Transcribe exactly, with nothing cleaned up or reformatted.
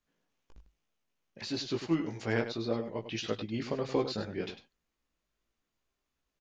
Es ist zu früh, um vorherzusagen, ob die Strategie von Erfolg sein wird.